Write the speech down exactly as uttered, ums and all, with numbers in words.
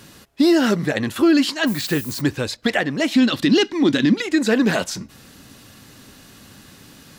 Hier haben wir einen fröhlichen Angestellten Smithers mit einem Lächeln auf den Lippen und einem Lied in seinem Herzen.